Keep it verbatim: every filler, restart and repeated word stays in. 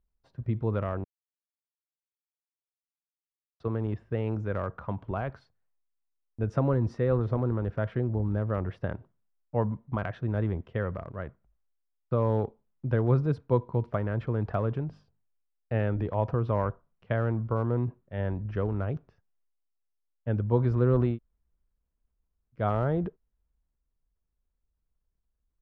to people that are so many things that are complex that someone in sales or someone in manufacturing will never understand or might actually not even care about, right? So there was this book called Financial Intelligence, and the authors are Karen Berman and Joe Knight. And the book is literally a guide